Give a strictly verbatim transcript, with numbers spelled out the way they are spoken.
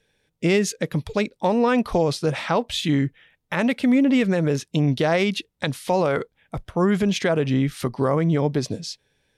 is a complete online course that helps you and a community of members engage and follow a proven strategy for growing your business.